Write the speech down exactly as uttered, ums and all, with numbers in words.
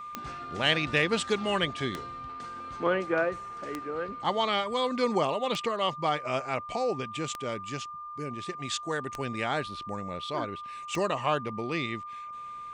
Lanny Davis, good morning to you. Morning, guys. How you doing? I want to. Well, I'm doing well. I want to start off by uh, a poll that just uh, just you know, just hit me square between the eyes this morning when I saw it. It was sort of hard to believe.